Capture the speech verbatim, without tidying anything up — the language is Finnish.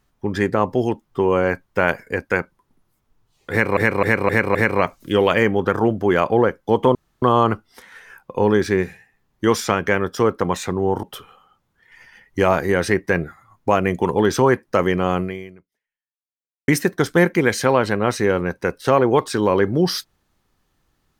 kun siitä on puhuttu, että, että herra, herra, herra, herra, herra, jolla ei muuten rumpuja ole kotonaan, olisi jossain käynyt soittamassa nuorut ja, ja sitten vain niin kuin oli soittavinaan, niin pistitkö merkille sellaisen asian, että Charlie Wattsilla oli musta